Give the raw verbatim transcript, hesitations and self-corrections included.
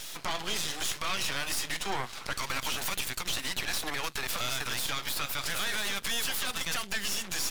Pare-brise, je me suis barré, j'ai rien laissé du tout. D'accord, mais la prochaine fois tu fais comme je t'ai dit, tu laisses le numéro de téléphone de Cédric. Il va faire ça. Il va payer pour faire des cartes de visite de